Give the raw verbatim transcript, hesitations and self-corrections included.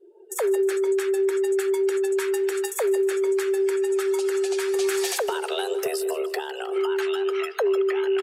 Parlantes Volcano, Parlantes Volcano.